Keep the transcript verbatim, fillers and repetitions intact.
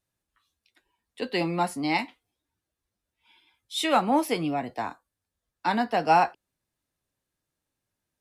ちょっと読みますね。主はモーセに言われた。あなたが